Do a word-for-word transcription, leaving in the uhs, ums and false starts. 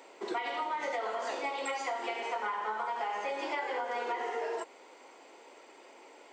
マリモマルでお越しになりましたお客様、まもなく斡旋時間でございます。